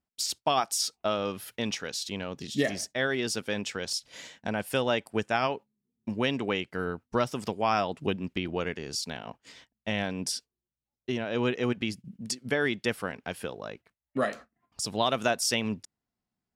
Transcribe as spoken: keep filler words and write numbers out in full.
spots of interest, you know, these yeah. these areas of interest. And I feel like without Wind Waker, Breath of the Wild wouldn't be what it is now. And, you know, it would it would be d- very different, I feel like. Right. So a lot of that same